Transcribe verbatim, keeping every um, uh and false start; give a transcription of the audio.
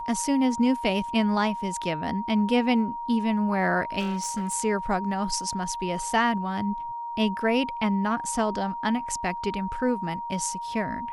As soon as new faith in life is given, and given even where a sincere prognosis must be a sad one, a great and not seldom unexpected improvement is secured.